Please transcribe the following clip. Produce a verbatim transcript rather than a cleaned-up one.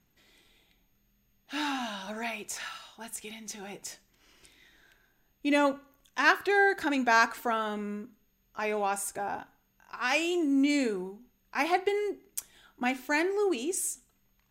All right, let's get into it. You know, after coming back from ayahuasca, I knew I had been, my friend Luis,